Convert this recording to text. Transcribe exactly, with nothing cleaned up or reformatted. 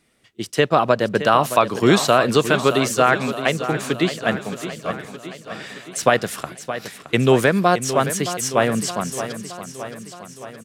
Ich tippe aber, der Bedarf war größer. Insofern würde ich sagen, ein Punkt für dich, ein Punkt für dich. Zweite Frage. Im November zweitausendzweiundzwanzig